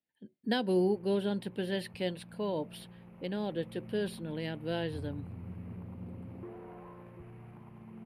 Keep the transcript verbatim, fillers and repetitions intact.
Nabu goes on to possess Ken's corpse in order to personally advise them.